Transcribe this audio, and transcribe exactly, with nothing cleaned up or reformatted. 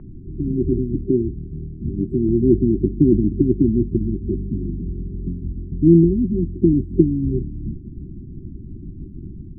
And so you're looking at the field and taking this and this this time. You now have to say